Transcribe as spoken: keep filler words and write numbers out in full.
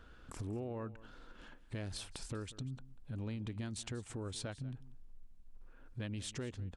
The Lord, gasped Thurston, and leaned against her for a second. Then he straightened.